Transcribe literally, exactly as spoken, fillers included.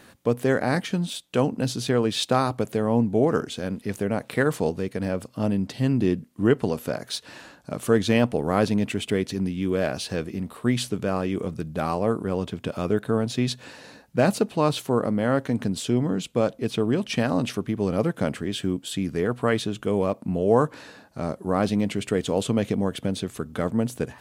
but their actions don't necessarily stop at their own borders, and if they're not careful, they can have unintended ripple effects. Uh, for example, rising interest rates in the U S have increased the value of the dollar relative to other currencies. That's a plus for American consumers, but it's a real challenge for people in other countries who see their prices go up more. Uh, rising interest rates also make it more expensive for governments that